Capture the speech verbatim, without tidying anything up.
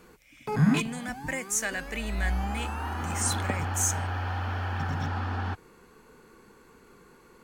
e non apprezza la prima né disprezza.